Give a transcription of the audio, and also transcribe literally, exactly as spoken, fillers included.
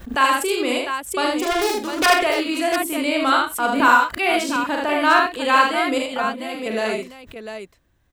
तासी में पंचोली दूटा television cinema अभिनेता खतरनाक इरादे में अभिनय केलथि।